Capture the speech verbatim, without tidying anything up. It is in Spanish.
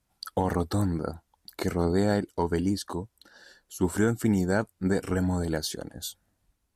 o rotonda que rodea el obelisco sufrió infinidad de remodelaciones.